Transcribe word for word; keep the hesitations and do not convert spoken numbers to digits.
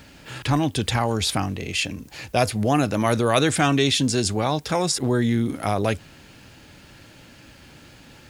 Tunnel to Towers Foundation. That's one of them. Are there other foundations as well? Tell us where you uh, like.